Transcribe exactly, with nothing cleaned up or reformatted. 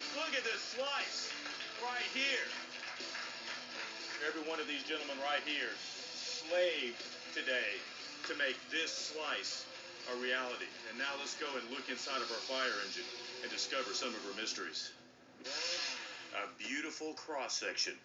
Look at this slice right here. Every one of these gentlemen right here slaved today to make this slice a reality. And now let's go and look inside of our fire engine and discover some of her mysteries. A beautiful cross-section